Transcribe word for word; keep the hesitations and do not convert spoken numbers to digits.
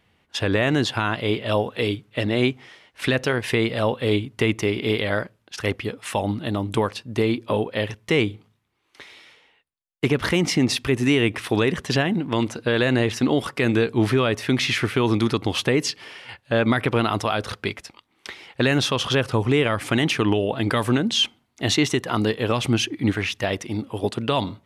Dat is Helene, dus H E L E N E. Vletter, V L E T T E R, streepje van en dan Dort, D O R T. Ik heb geen zins pretendeer ik volledig te zijn, want Helene heeft een ongekende hoeveelheid functies vervuld en doet dat nog steeds. Uh, maar ik heb er een aantal uitgepikt. Helene is zoals gezegd hoogleraar Financial Law and Governance en ze is dit aan de Erasmus Universiteit in Rotterdam.